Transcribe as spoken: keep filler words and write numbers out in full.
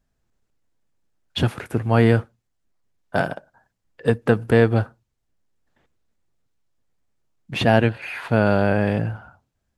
شفرة المية. آه، الدبابة. مش عارف. آه،